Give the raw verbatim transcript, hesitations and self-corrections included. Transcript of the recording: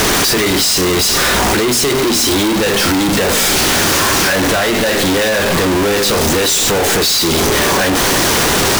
services, place it is he that readeth, and I that hear the words of this prophecy. And